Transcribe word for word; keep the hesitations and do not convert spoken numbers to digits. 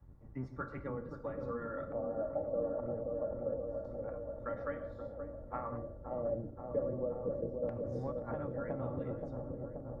These particular displays are, are also uh, refresh rate. Um, um, what kind of, kind of